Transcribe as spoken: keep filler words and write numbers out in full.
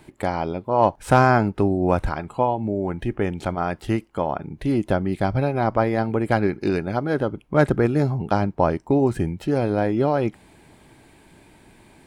การแล้วก็สร้างตัวฐานข้อมูลที่เป็นสมาชิกก่อนที่จะมีการพัฒนาไปยังบริการอื่นๆนะครับไม่ว่าจะว่าจะเป็นเรื่องของการปล่อยกู้สินเชื่อรายย่อย